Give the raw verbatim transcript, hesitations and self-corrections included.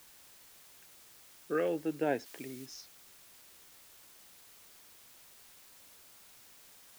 Roll the dice, please.